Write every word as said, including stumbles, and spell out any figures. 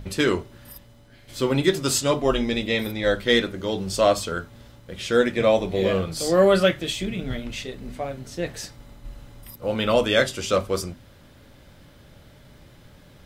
too. So when you get to the snowboarding minigame in the arcade at the Golden Saucer, make sure to get all the balloons. Yeah. So where was like the shooting range shit in five and six? Well, I mean, all the extra stuff wasn't